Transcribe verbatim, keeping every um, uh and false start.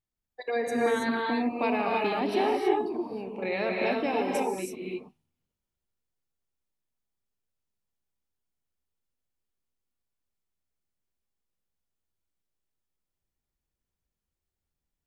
Pero es más como para playa, o sea, como para ir a la playa o es frío.